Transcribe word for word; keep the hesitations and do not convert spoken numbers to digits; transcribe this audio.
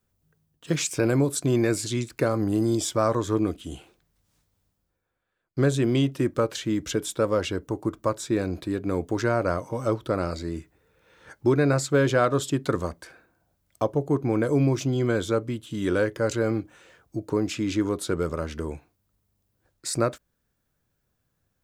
Těžce nemocný nezřídka mění svá rozhodnutí. Mezi mýty patří představa, že pokud pacient jednou požádá o eutanázii, bude na své žádosti trvat a pokud mu neumožníme zabití lékařem, ukončí život sebevraždou. Snad